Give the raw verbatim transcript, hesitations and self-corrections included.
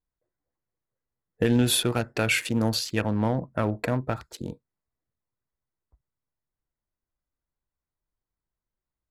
Elle ne se rattache financièrement à aucun parti.